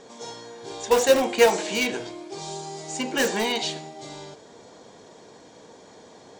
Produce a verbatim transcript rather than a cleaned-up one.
Se você não quer um filho, simplesmente